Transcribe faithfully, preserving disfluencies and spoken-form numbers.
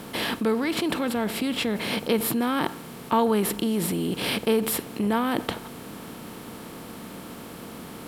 But reaching towards our future, it's not always easy. It's not